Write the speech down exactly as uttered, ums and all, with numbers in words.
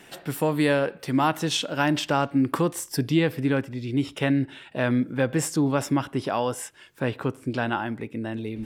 Bevor wir thematisch reinstarten, kurz zu dir, für die Leute, die dich nicht kennen. Ähm, wer bist du? Was macht dich aus? Vielleicht kurz ein kleiner Einblick in dein Leben.